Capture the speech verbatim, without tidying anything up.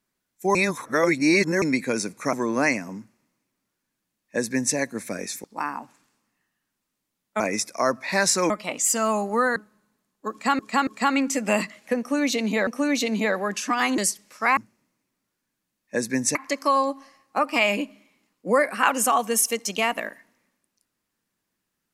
For because of Christ, lamb has been sacrificed for. Wow. Christ, our Passover. Okay, so we're we're com com coming to the conclusion here. Conclusion here. We're trying to practice. Has been practical. Okay, where? How does all this fit together?